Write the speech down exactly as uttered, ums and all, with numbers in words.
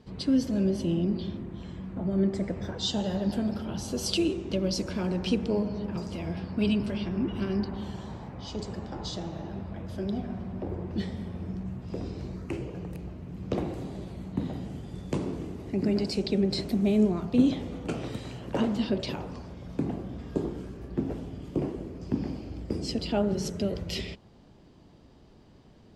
to his limousine. A woman took a pot shot at him from across the street. There was a crowd of people out there waiting for him, and she took a pot shot at him right from there. I'm going to take you into the main lobby of the hotel. This hotel was built